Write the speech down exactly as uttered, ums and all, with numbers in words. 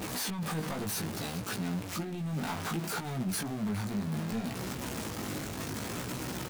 슬럼프에 빠졌을 때 그냥 끌리는 아프리카 미술 공부를 하게 됐는데